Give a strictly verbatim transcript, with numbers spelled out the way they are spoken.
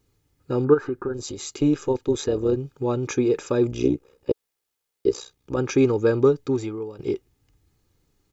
Number sequence IS T four two seven one three eight five G and is one three November two Zero one eight